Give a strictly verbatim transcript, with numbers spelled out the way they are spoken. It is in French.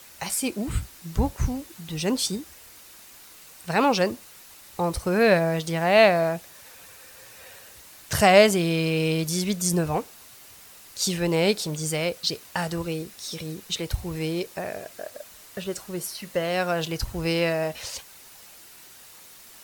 assez ouf, beaucoup de jeunes filles, vraiment jeunes, entre, euh, je dirais, euh, treize et dix-huit dix-neuf ans, qui venaient, qui me disaient « J'ai adoré Kiri, je l'ai trouvé, euh, je l'ai trouvé super, je l'ai trouvé... Euh,